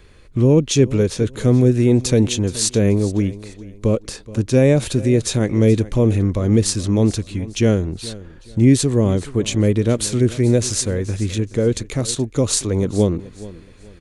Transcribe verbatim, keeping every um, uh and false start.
Lord Giblet had come with the intention of staying a week, but the day after the attack made upon him by Missus Montacute Jones, news arrived which made it absolutely necessary that he should go to Castle Gosling at once.